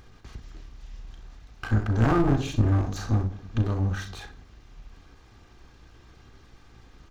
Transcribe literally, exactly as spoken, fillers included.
Когда начнется дождь?